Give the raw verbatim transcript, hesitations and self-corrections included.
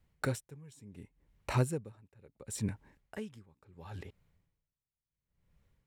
ꯀꯁꯇꯃꯔꯁꯤꯡꯒꯤ ꯊꯥꯖꯕ ꯍꯟꯊꯔꯛꯄ ꯑꯁꯤꯅ ꯑꯩꯒꯤ ꯋꯥꯈꯜ ꯋꯥꯍꯜꯂꯤ꯫